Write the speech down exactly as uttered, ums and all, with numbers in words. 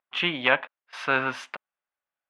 či jak se